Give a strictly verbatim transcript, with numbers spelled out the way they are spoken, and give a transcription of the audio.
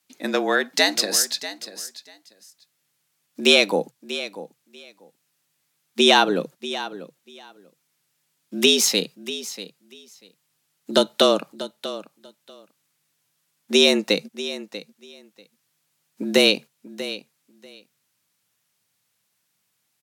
in the word dentist. Diego, Diego, Diego. Diablo, diablo, diablo. Dice, dice, dice. Doctor, doctor, doctor. Diente, diente, diente. De, de, de.